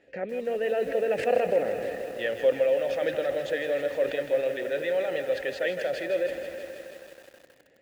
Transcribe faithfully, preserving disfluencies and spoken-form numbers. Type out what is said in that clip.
Camino del Alto de la Farrapona. Y en Fórmula uno Hamilton ha conseguido el mejor tiempo en los libres de Imola, mientras que Sainz ha sido de...